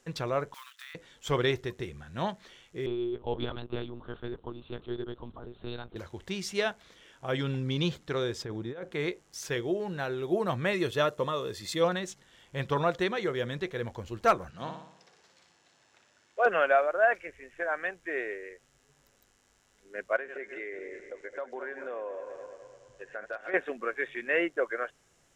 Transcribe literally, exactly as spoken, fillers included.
charlar con usted sobre este tema, ¿no? Eh, obviamente hay un jefe de policía que hoy debe comparecer ante la justicia, hay un ministro de seguridad que, según algunos medios, ya ha tomado decisiones en torno al tema y obviamente queremos consultarlos, ¿no? Bueno, la verdad es que sinceramente me parece que lo que está ocurriendo en Santa Fe es un proceso inédito que no